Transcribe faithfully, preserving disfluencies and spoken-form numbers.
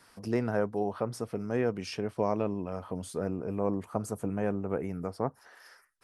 معادلين هيبقوا خمسة في المية بيشرفوا على الخمس اللي هو الخمسة في المية اللي باقيين ده، صح؟